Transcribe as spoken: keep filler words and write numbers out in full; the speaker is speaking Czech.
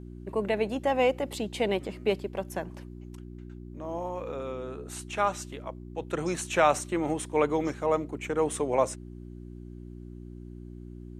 Jako kde vidíte vy ty příčiny těch pěti procent? No, z části, a podtrhuji z části, mohu s kolegou Michalem Kučerou souhlasit.